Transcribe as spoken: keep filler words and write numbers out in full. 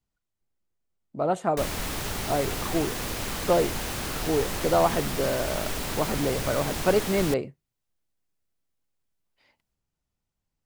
بلاش هبل. ايوه اخويا. طيب اخويا كده واحد آه، واحد ليا، فرق واحد، فرق اتنين ليا.